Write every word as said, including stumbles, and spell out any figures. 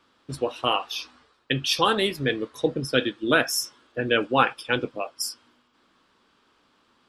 These were harsh, and Chinese men were compensated less than their white counterparts.